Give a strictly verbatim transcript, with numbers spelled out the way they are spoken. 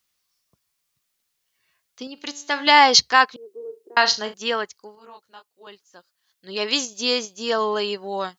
Ты не представляешь, как мне было страшно делать кувырок на кольцах, но я везде сделала его.